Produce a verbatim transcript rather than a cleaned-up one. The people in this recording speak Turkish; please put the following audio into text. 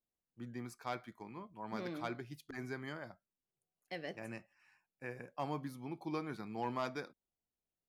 bildiğimiz kalp ikonu normalde hmm. kalbe hiç benzemiyor ya. Evet. Yani e, ama biz bunu kullanıyoruz. Yani normalde